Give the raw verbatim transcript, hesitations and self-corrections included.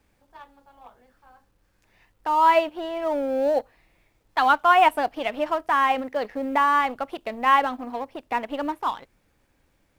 จันมาตลอดเลยค่ะก้อยพี่รู้แต่ว่าก้อยอย่าเสิร์ฟผิดอะพี่เข้าใจมันเกิดขึ้นได้มันก็ผิดกันได้บางคนเขาก็ผิดกันแต่พี่ก็มาสอน